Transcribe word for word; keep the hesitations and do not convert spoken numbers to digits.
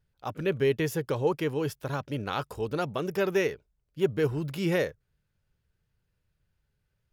اپنے بیٹے سے کہو کہ وہ اس طرح اپنی ناک کھودنا بند کر دے۔ یہ بے ہودگی ہے۔